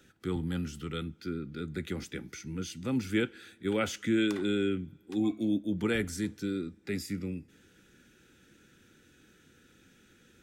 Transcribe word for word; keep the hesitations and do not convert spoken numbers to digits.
pelo menos durante daqui a uns tempos. Mas vamos ver. Eu acho que uh, o, o, o Brexit tem sido um